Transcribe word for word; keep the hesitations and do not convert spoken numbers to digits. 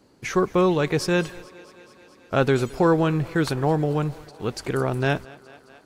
Short bow, like I said. Uh, there's a poor one, here's a normal one. Let's get her on that.